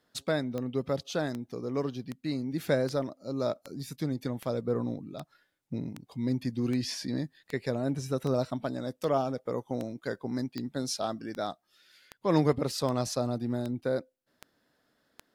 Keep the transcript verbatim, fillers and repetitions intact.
spendono il due per cento del loro G D P in difesa, la, gli Stati Uniti non farebbero nulla. Mm, commenti durissimi, che chiaramente si tratta della campagna elettorale, però comunque commenti impensabili da qualunque persona sana di mente.